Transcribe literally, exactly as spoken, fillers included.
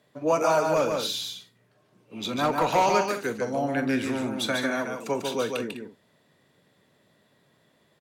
what I was. I was an alcoholic that belonged in these rooms hanging out with folks like you.